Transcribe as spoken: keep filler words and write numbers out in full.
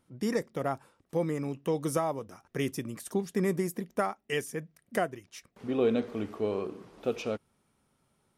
direktora pomenutog zavoda, predsjednik Skupštine distrikta Esed Kadrić. Bilo je nekoliko tačaka